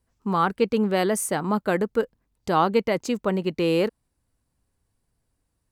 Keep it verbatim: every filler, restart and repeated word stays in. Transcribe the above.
Marketing வேலை செம்ம கடுப்பு. டார்கெட் அச்சீவ் பண்ணிக்கிட்டே